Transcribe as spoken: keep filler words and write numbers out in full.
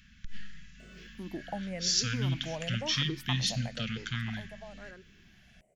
niin kuin omien hyviön puolien vahvistamisen näkökulmasta, eikä vaan aina